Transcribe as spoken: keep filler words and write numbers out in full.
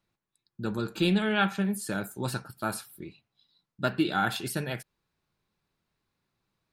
The volcano eruption itself was a catastrophe, but the ash is an example.